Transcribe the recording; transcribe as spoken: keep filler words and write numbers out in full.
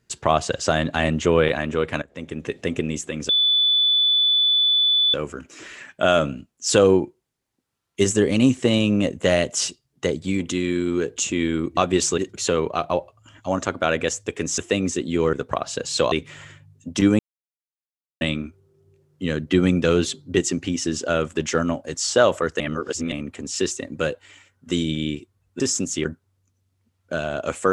process. I, I enjoy, I enjoy kind of thinking, th- thinking these things over. Um, so is there anything that, that you do to obviously, so I, I, I want to talk about, I guess, the, the things that you're the process. So doing, you know, doing those bits and pieces of the journal itself are things that remain consistent, but the consistency or uh, affirming